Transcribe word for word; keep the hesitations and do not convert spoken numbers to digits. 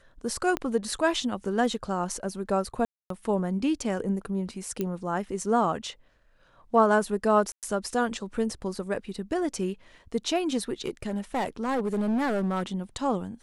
The scope of the discretion of the leisure class as regards questions of form and detail in the community's scheme of life is large, while as regards the substantial principles of reputability, the changes which it can effect lie within a narrow margin of tolerance.